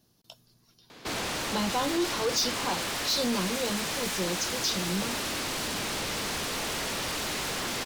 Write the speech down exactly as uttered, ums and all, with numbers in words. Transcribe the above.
买房屋头期款是男人负责出钱吗？